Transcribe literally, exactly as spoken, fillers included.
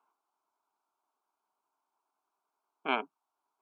हुँ।